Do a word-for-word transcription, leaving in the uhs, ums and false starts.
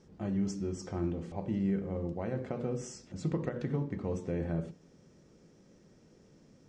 I use this kind of hobby uh, wire cutters. Super practical because they have